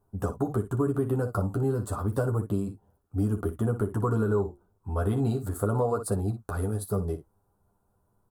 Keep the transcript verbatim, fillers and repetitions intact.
డబ్బు పెట్టుబడి పెట్టిన కంపెనీల జాబితాను బట్టి మీరు పెట్టిన పెట్టుబడులలో మరిన్ని విఫలమవ్వచ్చని భయమేస్తోంది.